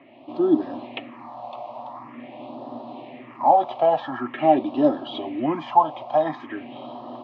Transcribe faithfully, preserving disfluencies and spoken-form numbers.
through there. All the capacitors are tied together, so one shorted capacitor